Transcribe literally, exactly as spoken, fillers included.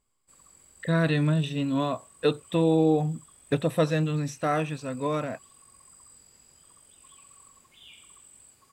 Cara, eu imagino, ó, eu tô, eu tô fazendo uns estágios agora